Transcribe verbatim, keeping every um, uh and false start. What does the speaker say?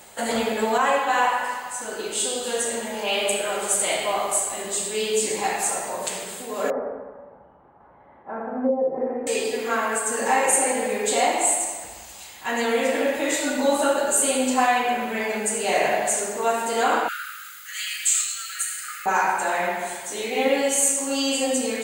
And then you're going to lie back so that your shoulders and your head are on the step box and just raise your hips up off the floor. And from there, you're going to take your hands to the outside of your chest, and then we're just going to push them both up at the same time and bring them together. So lifting up, and then your shoulders back down. So you're going to really squeeze into your